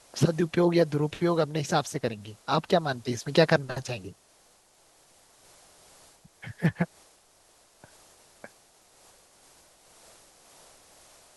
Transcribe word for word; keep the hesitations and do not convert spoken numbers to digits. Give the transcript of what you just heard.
सदुपयोग या दुरुपयोग अपने हिसाब से करेंगे। आप क्या मानते हैं, इसमें क्या करना चाहेंगे?